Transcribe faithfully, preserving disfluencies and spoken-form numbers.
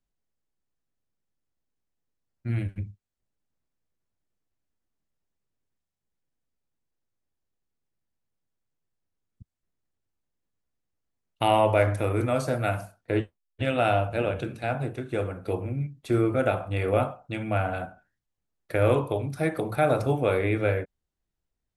Ừ. Ờ, bạn thử nói xem nào, kiểu như là thể loại trinh thám thì trước giờ mình cũng chưa có đọc nhiều á, nhưng mà kiểu cũng thấy cũng khá là thú vị về